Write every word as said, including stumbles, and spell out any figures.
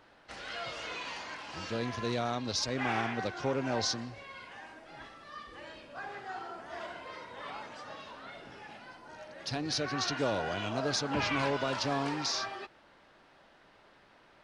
And going for the arm, the same arm with a quarter Nelson. Ten seconds to go, and another submission hold by Jones.